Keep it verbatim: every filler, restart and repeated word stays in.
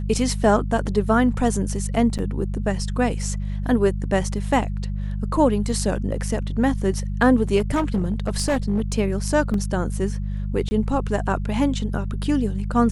It is felt that the divine presence is entered with the best grace, and with the best effect, according to certain accepted methods, and with the accompaniment of certain material circumstances, which in popular apprehension are peculiarly constant.